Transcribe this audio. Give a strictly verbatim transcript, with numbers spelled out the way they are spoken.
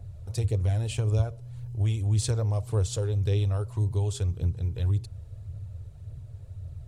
take advantage of that. We we set them up for a certain day, and our crew goes and and, and, and re-